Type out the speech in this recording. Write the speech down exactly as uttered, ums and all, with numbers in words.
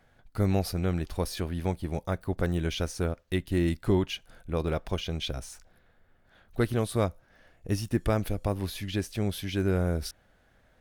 Comment se nomment les trois survivants qui vont accompagner le chasseur, aka coach, lors de la prochaine chasse? Quoi qu'il en soit, n'hésitez pas à me faire part de vos suggestions au sujet de